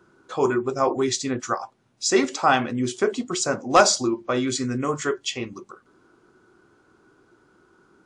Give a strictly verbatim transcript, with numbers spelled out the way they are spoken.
coated without wasting a drop. Save time and use fifty percent less lube by using the no-drip chain looper.